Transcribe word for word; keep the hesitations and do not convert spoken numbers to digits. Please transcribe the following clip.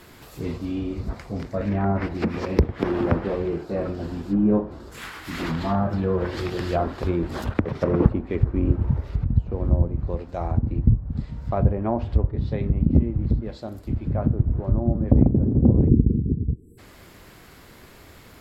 e di accompagnare di la gioia eterna di Dio, di Mario e degli altri preti che qui sono ricordati. Padre nostro che sei nei cieli, sia santificato il tuo nome, venga il tuo regno.